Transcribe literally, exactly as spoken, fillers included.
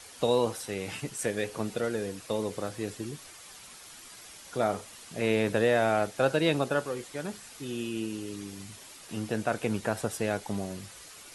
todo se, se descontrole del todo, por así decirlo. Claro, eh, daría, trataría de encontrar provisiones y intentar que mi casa sea como